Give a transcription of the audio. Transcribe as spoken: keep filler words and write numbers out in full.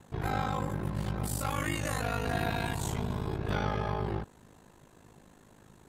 I'm sorry that I let you down.